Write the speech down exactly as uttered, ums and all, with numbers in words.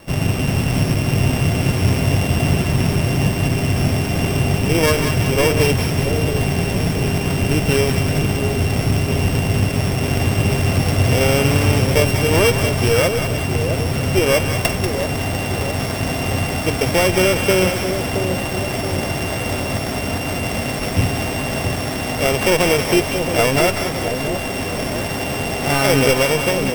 Anyone, rotate, detail, and considerate, gear up, gear up, get the flight director, and four hundred feet, L N A T, and the level thing.